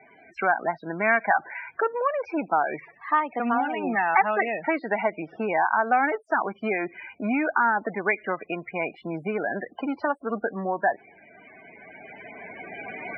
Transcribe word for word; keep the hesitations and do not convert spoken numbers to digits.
throughout Latin America. Good morning to you both. Hi, good, good morning. morning. Now, how are you? Pleasure to have you here. Uh, Lauren, let's start with you. You are the Director of N P H New Zealand. Can you tell us a little bit more about